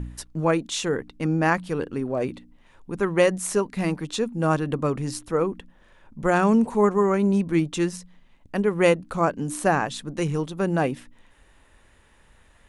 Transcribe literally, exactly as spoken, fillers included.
white shirt, immaculately white, with a red silk handkerchief knotted about his throat, brown corduroy knee breeches, and a red cotton sash with the hilt of a knife